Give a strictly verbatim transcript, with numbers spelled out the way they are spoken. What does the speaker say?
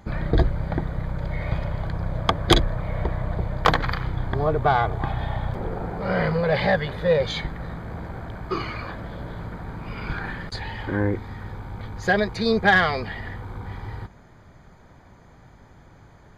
What a battle. I'm on a heavy fish. All right. seventeen pound.